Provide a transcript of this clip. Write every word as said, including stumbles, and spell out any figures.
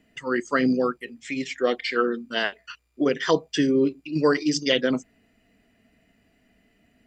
framework and fee structure that would help to more easily identify